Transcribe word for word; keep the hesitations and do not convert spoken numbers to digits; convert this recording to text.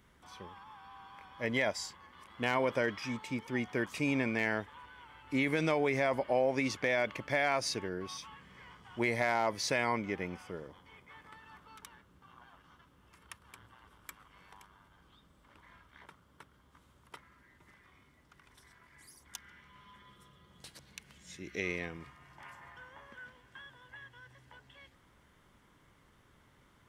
So, and yes, now with our G T three thirteen in there, even though we have all these bad capacitors, we have sound getting through. Let's see, A M.